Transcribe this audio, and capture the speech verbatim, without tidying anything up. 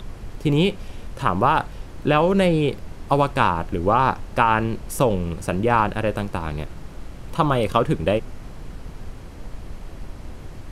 ทีนี้ถามว่าแล้วในอวกาศหรือว่าการส่งสัญญาณอะไรต่างๆเนี่ยทำไมเขาถึงได้